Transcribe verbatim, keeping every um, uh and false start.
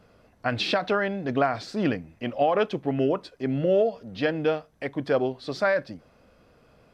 and shattering the glass ceiling in order to promote a more gender equitable society.